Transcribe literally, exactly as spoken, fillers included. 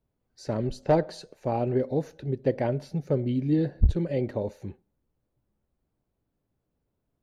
Samstags fahren wir oft mit der ganzen Familie zum Einkaufen.